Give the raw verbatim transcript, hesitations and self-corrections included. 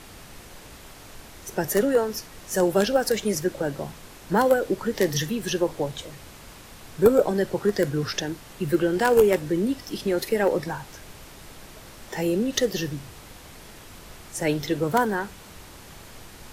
Spacerując, zauważyła coś niezwykłego. Małe, ukryte drzwi w żywopłocie. Były one pokryte bluszczem i wyglądały, jakby nikt ich nie otwierał od lat. Tajemnicze drzwi. Zaintrygowana,